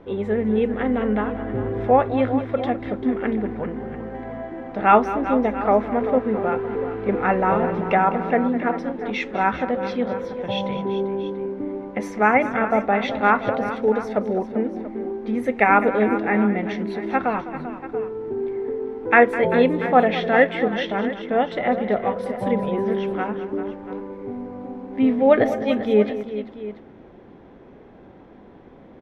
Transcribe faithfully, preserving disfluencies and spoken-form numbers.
Esel nebeneinander vor ihren Futterkrippen angebunden. Draußen ging der Kaufmann vorüber, dem Allah die Gabe verliehen hatte, die Sprache der Tiere zu verstehen. Es war ihm aber bei Strafe des Todes verboten, diese Gabe irgendeinem Menschen zu verraten. Als er eben vor der Stalltüre stand, hörte er, wie der Ochse zu dem Esel sprach: »Wie wohl es dir geht,